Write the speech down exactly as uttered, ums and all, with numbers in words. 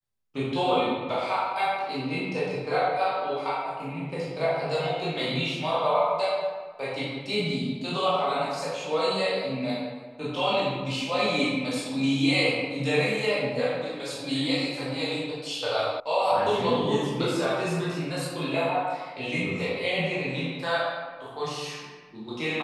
تطالب بحقك إن أنت تترقّى، وحقك إن أنت تترقّى ده ممكن ما يجيش مرّة واحدة، فتبتدي تضغط على نَفْسك شوية إنّك تطالب بشوية مسؤوليات إدارية جنب المسؤوليات الفنية اللي أنت بتشتغلها. آه، هتكون عشان مضغوط، بس يثبت. هتثبت للناس كُلّها اللي أنت بالضبط. قادر اللي أنت تخُش وتلمع